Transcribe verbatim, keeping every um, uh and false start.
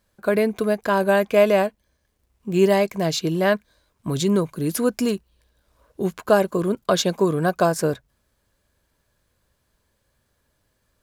कडेन तुवें कागाळ केल्यार गिरायक नाशिल्ल्यान म्हजी नोकरीच वतली. उपकार करून अशें करूं नाका, सर.